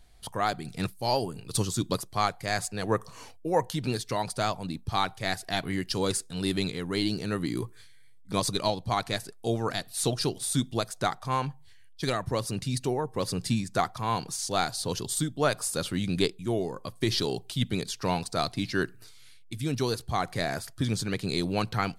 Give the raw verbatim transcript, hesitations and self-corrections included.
subscribing and following the Social Suplex Podcast Network, or keeping it strong style on the podcast app of your choice and leaving a rating and review. You can also get all the podcasts over at social suplex dot com. Check out our Pro Wrestling Tees store, pro wrestling tees dot com slash social suplex. That's where you can get your official Keeping It Strong style t-shirt. If you enjoy this podcast, please consider making a one-time